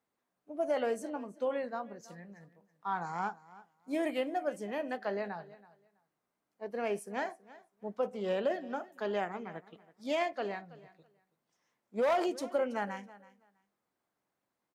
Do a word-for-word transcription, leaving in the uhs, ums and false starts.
முப்பத்தேழு வயசுல நமக்கு தொழில் தான் பிரச்சனைன்னு நினைப்போம். ஆனா இவருக்கு என்ன பிரச்சனை, இன்னும் கல்யாணம் ஆகல. எத்தனை வயசுங்க? முப்பத்தி ஏழு, இன்னும் கல்யாணம் நடக்கல. ஏன் கல்யாணம் நடக்கல? யோகி சுக்கிரன் தானே.